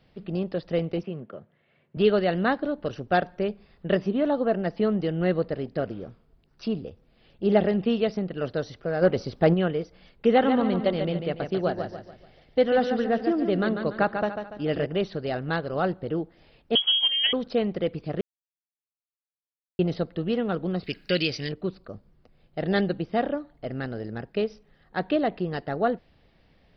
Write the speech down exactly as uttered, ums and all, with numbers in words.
mil quinientos treinta y cinco. Diego de Almagro, por su parte, recibió la gobernación de un nuevo territorio, Chile, y las rencillas entre los dos exploradores españoles quedaron momentáneamente apaciguadas. Pero la sublevación de Manco Cápac y el regreso de Almagro al Perú, en la lucha entre Pizarro y quienes obtuvieron algunas victorias en el Cuzco. Hernando Pizarro, hermano del marqués, aquel a quien Atahualpa